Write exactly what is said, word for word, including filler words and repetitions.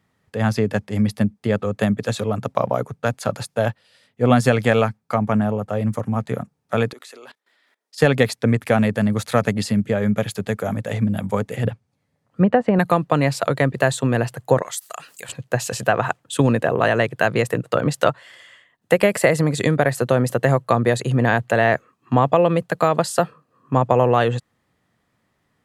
Ihan siitä, että ihmisten tietouteen pitäisi jollain tapaa vaikuttaa, että saataisiin tämä jollain selkeällä kampanjalla tai informaation välityksellä selkeäksi, että mitkä on niitä niin kuin strategisimpia ympäristötekoja, mitä ihminen voi tehdä. Mitä siinä kampanjassa oikein pitäisi sun mielestä korostaa, jos nyt tässä sitä vähän suunnitellaan ja leikitään viestintätoimistoa? Tekeekö se esimerkiksi ympäristötoimista tehokkaampi, jos ihminen ajattelee maapallon mittakaavassa, maapallon laajuisesti?